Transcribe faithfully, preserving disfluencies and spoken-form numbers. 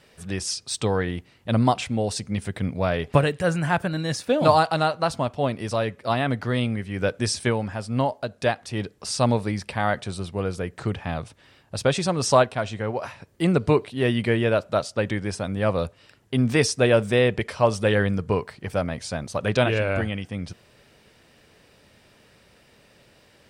this story in a much more significant way. But it doesn't happen in this film. No, I, and I, that's my point, is I, I am agreeing with you that this film has not adapted some of these characters as well as they could have. Especially some of the side characters, you go, well, in the book, yeah, you go, yeah, that, that's they do this, that, and the other. In this, they are there because they are in the book, if that makes sense. Like, they don't actually yeah. bring anything to...